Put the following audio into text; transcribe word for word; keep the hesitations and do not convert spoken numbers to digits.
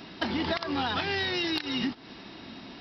Kita mah.